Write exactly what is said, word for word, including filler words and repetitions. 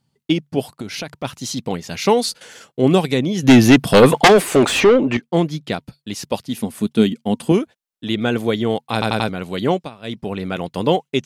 Et pour que chaque participant ait sa chance, on organise des épreuves en fonction du handicap. Les sportifs en fauteuil entre eux, les malvoyants à malvoyants, pareil pour les malentendants, et